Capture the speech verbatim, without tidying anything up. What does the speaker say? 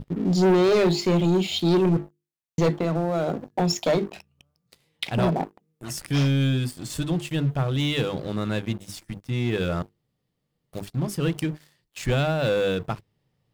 dîner, euh, séries, films, des apéros euh, en Skype. Alors, voilà. Est-ce que ce dont tu viens de parler, on en avait discuté euh, un confinement, c'est vrai que tu as euh, participé